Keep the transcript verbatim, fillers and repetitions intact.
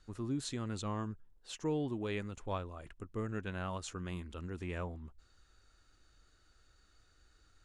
with Lucy on his arm, strolled away in the twilight, but Bernard and Alice remained under the elm.